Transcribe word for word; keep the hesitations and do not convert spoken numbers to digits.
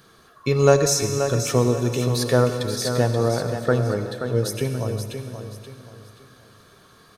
In Legacy, control of the game's characters, camera and frame rate were streamlined.